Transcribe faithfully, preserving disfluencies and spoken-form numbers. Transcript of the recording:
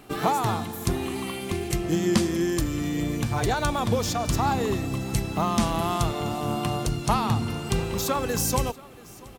Ha. Hayana mabosha tai. Ah. Ha. We serve the Son of